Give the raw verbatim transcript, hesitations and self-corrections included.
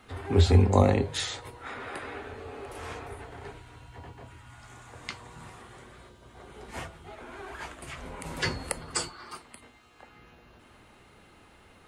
missing lights.